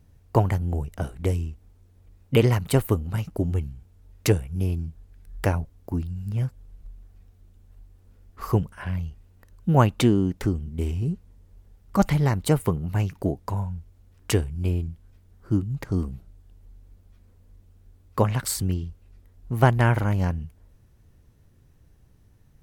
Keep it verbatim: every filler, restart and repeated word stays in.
con đang ngồi ở đây để làm cho vận may của mình trở nên cao quý nhất. Không ai, ngoại trừ Thượng Đế, có thể làm cho vận may của con trở nên hướng thượng. Có Lakshmi và Narayan